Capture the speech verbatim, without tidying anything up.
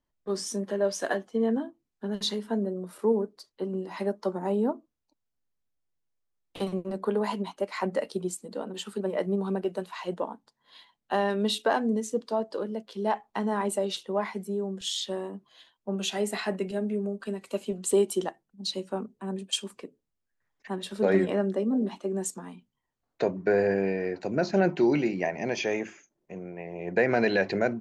بُص، أنت لو سألتني أنا، أنا شايفة إن المفروض الحاجة الطبيعية إن كل واحد محتاج حد أكيد يسنده، أنا باشوف البني آدمين مهمة جدًا في حياة بعض، آآ مش بقى من الناس اللي بتقعد تقول لك لأ، أنا عايزة أعيش لوحدي ومش ومش عايزة حد جنبي وممكن أكتفي بذاتي، لأ، أنا شايفة أنا مش باشوف كده، أنا باشوف البني طيب. آدم دايمًا محتاج ناس معاه. طب طب مثلا تقولي، يعني انا شايف ان دايما الاعتماد